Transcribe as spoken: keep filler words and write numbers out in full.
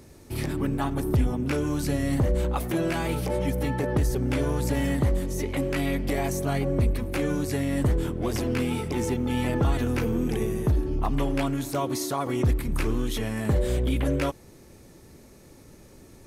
When I'm with you I'm losing. I feel like you think that this amusing. Sitting there gaslighting and confusing. Was it me? Is it me? Am I deluded? I'm the one who's always sorry, the conclusion. Even though